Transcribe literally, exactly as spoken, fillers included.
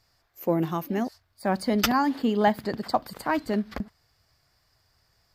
Four and a half mil. So I turned an Allen key left at the top to tighten.